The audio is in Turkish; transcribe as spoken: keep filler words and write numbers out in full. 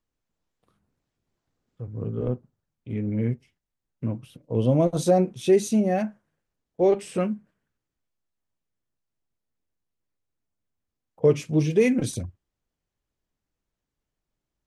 sıfır dört yirmi üç nokta. O zaman sen şeysin ya. Koçsun. Koç burcu değil misin?